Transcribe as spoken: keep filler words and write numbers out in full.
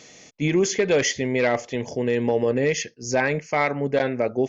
دیروز که داشتیم میرفتیم خونه مامانش زنگ فرمودن و گفتن